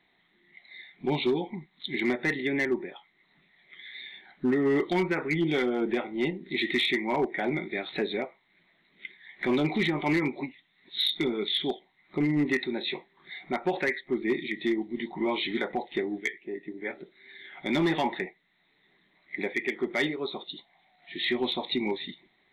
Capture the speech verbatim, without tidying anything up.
Bonjour, je m'appelle Lionel Aubert. Le onze avril dernier, j'étais chez moi au calme, vers seize heures, quand d'un coup j'ai entendu un bruit euh, sourd, comme une détonation. Ma porte a explosé, j'étais au bout du couloir, j'ai vu la porte qui a, ouvert, qui a été ouverte. Un homme est rentré. Il a fait quelques pas, il est ressorti. Je suis ressorti moi aussi.